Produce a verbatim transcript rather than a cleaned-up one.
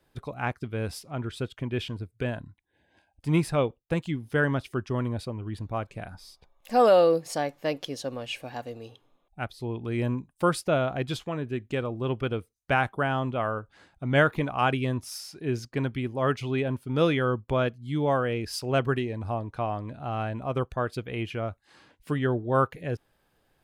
political activists under such conditions have been. Denise Ho, thank you very much for joining us on the Reason Podcast. Hello, Zach. Thank you so much for having me. Absolutely. And first, uh, I just wanted to get a little bit of background. Our American audience is going to be largely unfamiliar, but you are a celebrity in Hong Kong uh, and other parts of Asia for your work as